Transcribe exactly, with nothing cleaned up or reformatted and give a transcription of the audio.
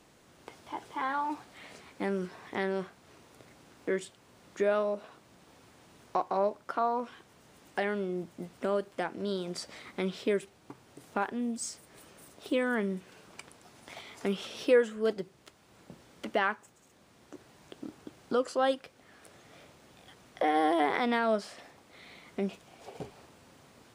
Pat Pow, and and there's drill alcohol. I don't know what that means. And here's buttons here, and and here's what the back looks like. Uh, and I was and